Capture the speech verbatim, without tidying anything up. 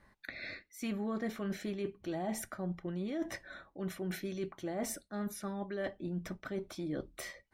Sie wurde von Philip Glass komponiert und vom Philip Glass Ensemble interpretiert.